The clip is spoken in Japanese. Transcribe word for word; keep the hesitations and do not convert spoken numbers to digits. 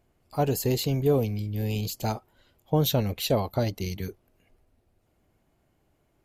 ある精神病院に入院した本社の記者は書いている